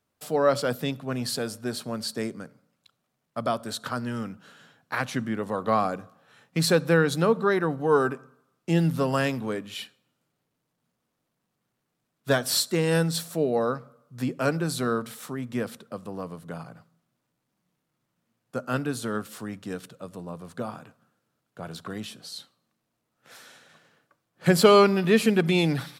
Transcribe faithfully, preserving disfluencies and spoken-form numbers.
for us, I think, when he says this one statement about this kanun attribute of our God. He said, there is no greater word in the language that stands for the undeserved free gift of the love of God. The undeserved free gift of the love of God. God is gracious. And so in addition to being